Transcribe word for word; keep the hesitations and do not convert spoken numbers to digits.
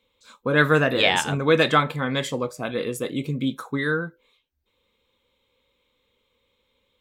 whatever that is. Yeah. And the way that John Cameron Mitchell looks at it is that you can be queer